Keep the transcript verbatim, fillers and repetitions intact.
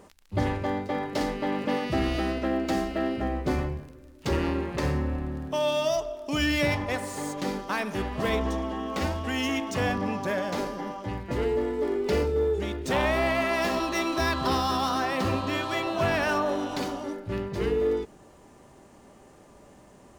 Oh, yes, I'm the great pretender, pretending that I'm doing well.